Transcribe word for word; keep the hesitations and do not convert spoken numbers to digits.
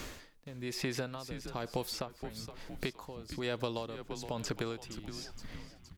then this is another type of suffering, because we have a lot of responsibilities.